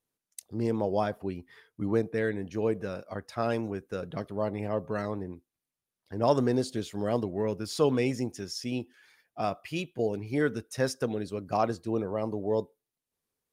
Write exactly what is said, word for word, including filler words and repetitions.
me and my wife, we we went there and enjoyed uh, our time with uh, Doctor Rodney Howard-Browne and and all the ministers from around the world. It's so amazing to see uh, people and hear the testimonies, what God is doing around the world.